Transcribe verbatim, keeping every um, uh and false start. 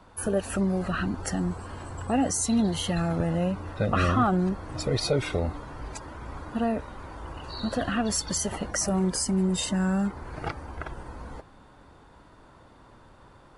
Fullard from Wolverhampton. I don't sing in the shower really. Don't you? I hum. It's very social. I don't. I don't have a specific song to sing in the shower.